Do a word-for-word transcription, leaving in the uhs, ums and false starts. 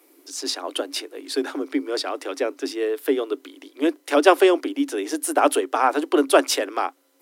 只是想要赚钱而已，所以他们并没有想要调降这些费用的比例，因为调降费用比例者也是自打嘴巴，他就不能赚钱嘛。